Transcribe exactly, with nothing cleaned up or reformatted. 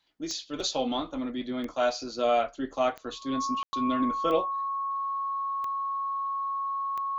at least for this whole month, I'm going to be doing classes uh, three o'clock for students interested in learning the fiddle.